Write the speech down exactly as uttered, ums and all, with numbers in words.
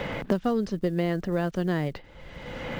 The phones have been manned throughout the night.